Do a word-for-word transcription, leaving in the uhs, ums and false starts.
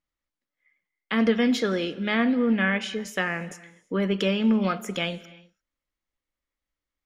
And eventually, man will nourish your sands, where the game will once again flow.